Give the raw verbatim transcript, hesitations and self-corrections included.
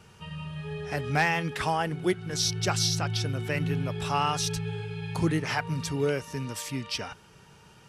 Had mankind witnessed just such an event in the past, could it happen to Earth in the future?